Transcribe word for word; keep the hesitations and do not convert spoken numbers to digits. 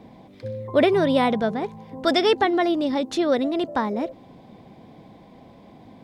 உடன் உரையாடுபவர் புதுகை பண்பலை நிகழ்ச்சி ஒருங்கிணைப்பாளர்